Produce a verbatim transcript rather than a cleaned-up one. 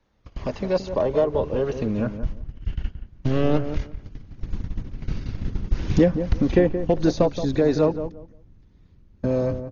I think that's I got about everything there. Uh, yeah, okay. Hope this helps you guys out. Uh,